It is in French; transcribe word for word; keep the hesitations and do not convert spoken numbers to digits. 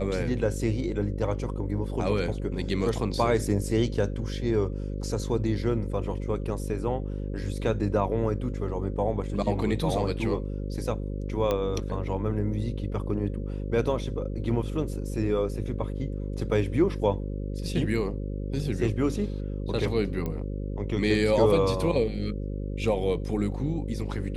Ah ouais. pilier de la série et de la littérature comme Game of Thrones. Ah Genre, je ouais, pense que, mais tu Game vois, of je Thrones, pense pareil, c'est c'est. une série qui a touché, euh, que ça soit des jeunes, enfin, genre, tu vois, quinze seize ans, jusqu'à des darons et tout, tu vois, genre, mes parents, bah, je te Bah, dis, on moi, mes connaît tous en parents et fait, tu tout, vois. euh, c'est ça, tu vois, euh, enfin, Ouais. genre, même les musiques hyper connues et tout. Mais attends, je sais pas, Game of Thrones, c'est c'est, euh, c'est fait par qui? C'est pas H B O, je crois. Si, c'est Si? H B O, hein. Si, c'est C'est H B O. H B O aussi? Ça, Ok, je vois H B O, ouais. ok, ok, Mais euh, parce que. en fait, dis-toi, euh, euh, genre, euh, pour le coup, ils ont prévu